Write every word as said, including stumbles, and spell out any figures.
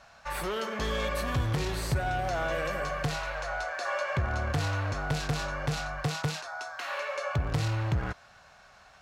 for me to decide.